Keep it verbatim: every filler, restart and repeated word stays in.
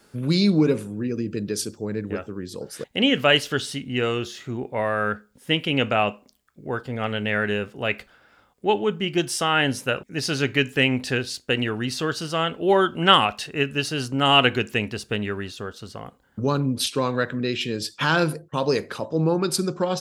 we would have really been disappointed yeah. with the results. Any advice for C E Os who are thinking about working on a narrative? Like, what would be good signs that this is a good thing to spend your resources on, or not? It, this is not a good thing to spend your resources on. One strong recommendation is have probably a couple moments in the process